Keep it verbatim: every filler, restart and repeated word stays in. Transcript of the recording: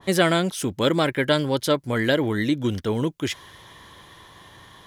कांय जाणांक सुपरमार्केटांत वचप म्हणल्यार व्हडली गुंतवणूक कशी.